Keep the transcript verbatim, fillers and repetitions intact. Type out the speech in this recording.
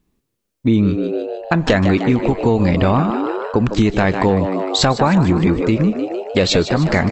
Biên, anh chàng người yêu của cô ngày đó cũng chia tay cô sau quá nhiều điều tiếng và sự cấm cản